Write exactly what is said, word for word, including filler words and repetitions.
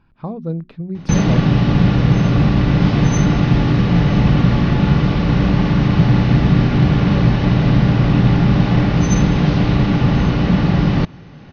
How then can we tell?